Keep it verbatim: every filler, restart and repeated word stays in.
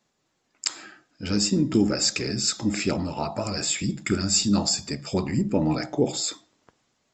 Jacinto Vázquez confirmera par la suite que l'incident s'était produit pendant la course.